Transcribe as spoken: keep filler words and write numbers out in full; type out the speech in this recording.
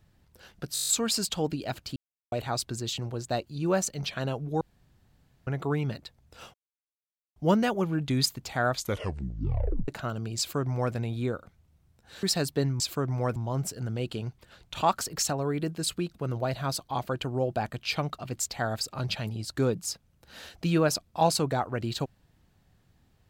But sources told the F T the White House position was that U S and China were an agreement, one that would reduce the tariffs that have economies for more than a year. This has been for more than months in the making. Talks accelerated this week when the White House offered to roll back a chunk of its tariffs on Chinese goods. The U S also got ready to